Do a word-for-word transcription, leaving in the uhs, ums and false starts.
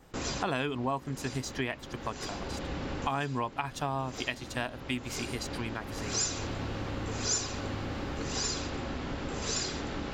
Hello and welcome to the History Extra podcast. I'm Rob Attar, the editor of B B C History magazine.